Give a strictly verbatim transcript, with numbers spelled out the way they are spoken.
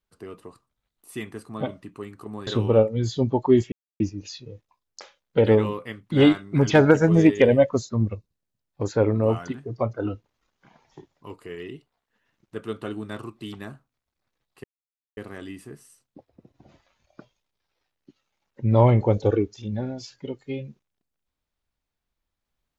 de otro. ¿Sientes como Ah, algún tipo de incomodidad? Acostumbrarme es un poco difícil, sí. Pero, Pero en y plan muchas algún veces tipo ni siquiera me de... acostumbro a usar un nuevo Vale, tipo de pantalón. ok. De pronto alguna rutina que realices. No, en cuanto a rutinas, creo que